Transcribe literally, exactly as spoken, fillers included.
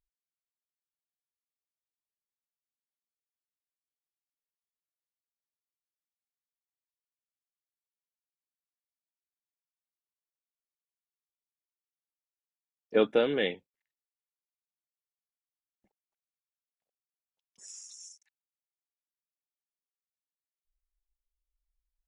Eu também.